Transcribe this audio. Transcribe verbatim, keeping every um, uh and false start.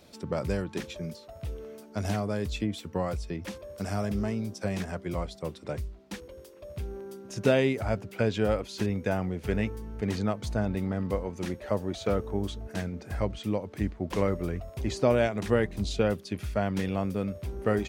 about their addictions and how they achieve sobriety and how they maintain a happy lifestyle today. Today, I have the pleasure of sitting down with Vinny. Vinny's an upstanding member of the recovery circles and helps a lot of people globally. He started out in a very conservative family in London, very